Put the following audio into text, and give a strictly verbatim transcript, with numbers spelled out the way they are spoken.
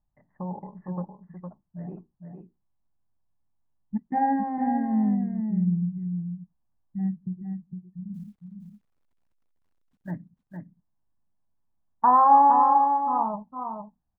そう、すごい楽しかったり。うーん。うん。はい。はい。ああ、はあ。